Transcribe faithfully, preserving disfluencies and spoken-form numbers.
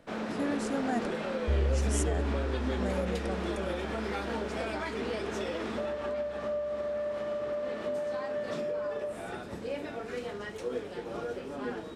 "Here is your medal," she said, laying it on the table.